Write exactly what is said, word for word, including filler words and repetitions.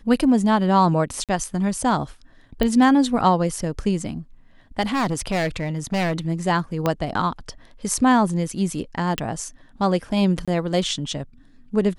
Wickham was not at all more distressed than herself, but his manners were always so pleasing. That had his character and his marriage been exactly what they ought, his smiles and his easy address, while he claimed their relationship, would have